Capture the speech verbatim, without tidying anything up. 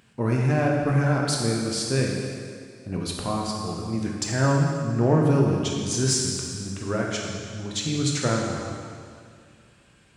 Or he had perhaps made a mistake, and it was possible that neither town nor village existed in the direction in which he was traveling.